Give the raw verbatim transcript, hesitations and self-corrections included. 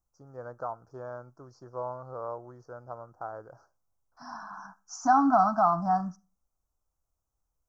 经典的港片，杜琪峰和吴宇森他们拍的。香港的港片